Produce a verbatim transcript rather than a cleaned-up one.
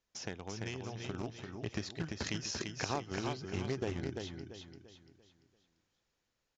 Marcelle Renée Lancelot était sculptrice, graveuse et médailleuse.